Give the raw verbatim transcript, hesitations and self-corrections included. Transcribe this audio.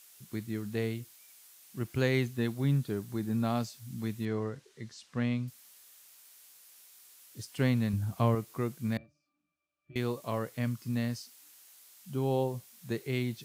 with your day. Replace the winter within us with your spring, straighten our crookedness, fill our emptiness, dull the age